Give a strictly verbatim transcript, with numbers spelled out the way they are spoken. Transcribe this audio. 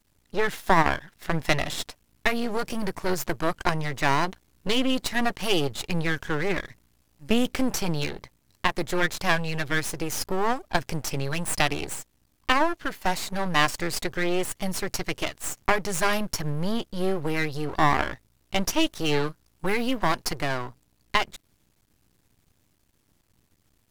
You're far from finished. Are you looking to close the book on your job? Maybe turn a page in your career? Be continued at the Georgetown University School of Continuing Studies. Our professional master's degrees and certificates are designed to meet you where you are and take you where you want to go. At